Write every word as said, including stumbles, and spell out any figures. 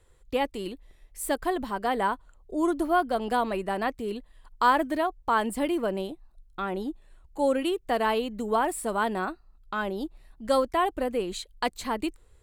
त्यातील सखल भागाला ऊर्ध्व गंगा मैदानातील आर्द्र पानझडी वने आणि कोरडी तराई दुआर सवाना आणि गवताळ प्रदेश आच्छादित